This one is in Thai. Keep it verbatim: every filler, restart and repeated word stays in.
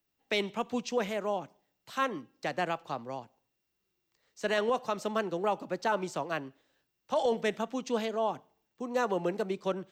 เป็นพระผู้ช่วยให้รอดท่านจะได้รับความรอดแสดงว่าความสัมพันธ์ของเรากับพระเจ้ามีสองอันพระองค์เป็นพระผู้ช่วยให้รอดพูดง่ายว่าเหมือนกับมีคน